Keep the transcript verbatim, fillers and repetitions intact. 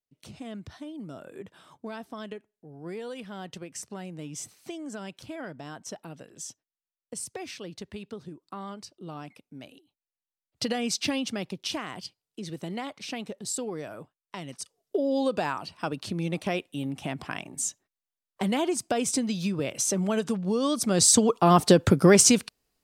campaign mode where I find it really hard to explain these things I care about to others, especially to people who aren't like me. Today's Changemaker chat is with Anat Shenker-Osorio, and it's all about how we communicate in campaigns. Anat is based in the U S and one of the world's most sought-after progressive